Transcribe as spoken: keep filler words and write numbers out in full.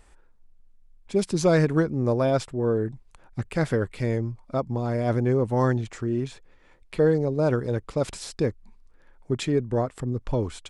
Just as I had written the last word, a Kaffir came up my avenue of orange trees, carrying a letter in a cleft stick, which he had brought from the post.